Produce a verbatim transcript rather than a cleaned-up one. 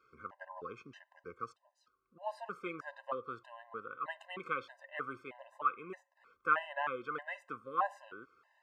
and have a relationship with their customers. What sort of things are developers doing with it? I mean, communication's everything that it's like in this day and age. I mean, these devices